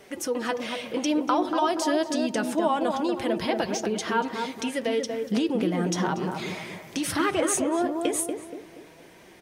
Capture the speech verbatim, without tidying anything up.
gezogen hat, in dem auch Leute, die davor noch nie Pen and Paper gespielt haben, diese Welt lieben gelernt haben. Die Frage ist nur, ist